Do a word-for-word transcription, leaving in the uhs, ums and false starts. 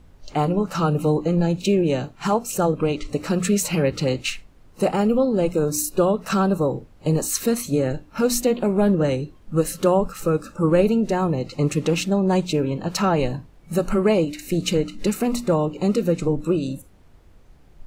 Annual Carnival in Nigeria helps celebrate the country's heritage. The annual Lagos Dog Carnival, in its fifth year, hosted a runway, with dog folk parading down it in traditional Nigerian attire. The parade featured different dog individual breeds,